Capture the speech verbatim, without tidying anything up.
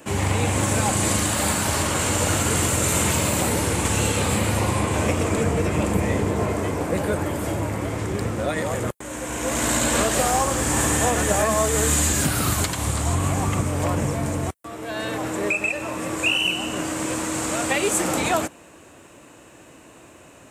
Basically,